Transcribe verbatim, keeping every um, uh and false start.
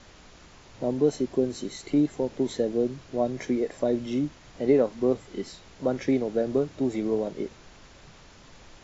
Number sequence IS T four two seven one three eight five G and Date of birth IS thirteen November two Zero one eight